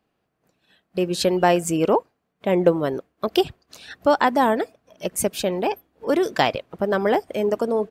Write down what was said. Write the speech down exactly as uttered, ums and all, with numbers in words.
Division by zero രണ്ടും വന്നു. Okay, അപ്പോൾ അതാണ് എക്സെപ്ഷൻ്റെ ഒരു കാര്യം. അപ്പോൾ നമ്മൾ എന്തൊക്കെ നോക്കി